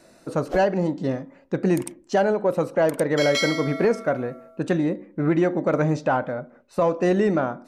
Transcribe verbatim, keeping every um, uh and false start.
Subscribe नहीं किए हैं तो प्लीज़ चैनल को सब्सक्राइब करके बेल आइकन को भी प्रेस कर ले। तो चलिए वीडियो को करते हैं स्टार्ट। सौतेली माँ